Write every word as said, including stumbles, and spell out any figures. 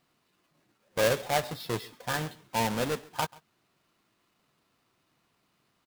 باید هرچی چشم تنگ عامل پخش